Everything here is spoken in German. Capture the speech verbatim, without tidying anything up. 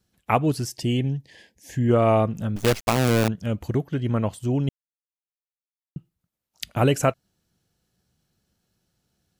Abosystem für ähm, sehr spannende äh, Produkte, die man noch so nicht. Alex hat